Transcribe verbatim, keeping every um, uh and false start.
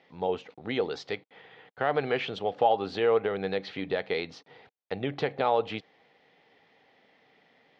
most realistic. Carbon emissions will fall to zero during the next few decades, and new technologies